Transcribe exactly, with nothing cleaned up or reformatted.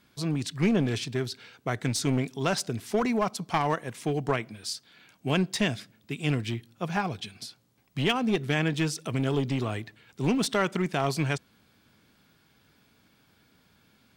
meets green initiatives by consuming less than forty watts of power at full brightness, one-tenth the energy of halogens. Beyond the advantages of an L E D light, the LumiStar three thousand has